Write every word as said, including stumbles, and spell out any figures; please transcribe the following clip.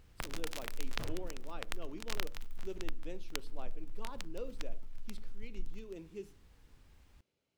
to live like a boring life. No, we want to live an adventurous life, and God knows that. He's created you in his